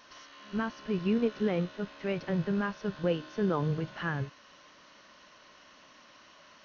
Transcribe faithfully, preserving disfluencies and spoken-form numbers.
mass per unit length of thread and the mass of weights along with pan.